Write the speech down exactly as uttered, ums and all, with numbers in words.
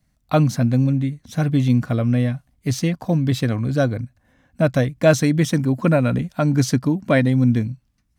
आं सानदोंमोन दि सार्भिसिं खालामनाया एसे खम बेसेनावनो जागोन, नाथाय गासै बेसेनखौ खोनानानै आं गोसोखौ बायनाय मोनदों।